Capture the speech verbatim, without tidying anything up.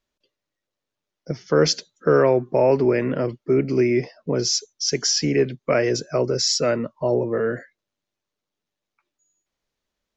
The first Earl Baldwin of Bewdley was succeeded by his eldest son Oliver.